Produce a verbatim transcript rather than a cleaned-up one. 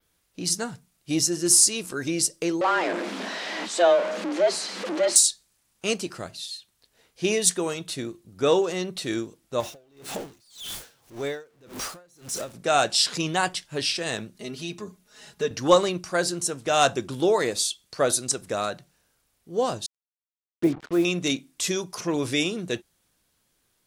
He's not. He's a deceiver. He's a liar. So this, this Antichrist, he is going to go into the Holy of Holies, where the presence of God, Shechinat Hashem in Hebrew, the dwelling presence of God, the glorious presence of God, was between the two Kruvim, the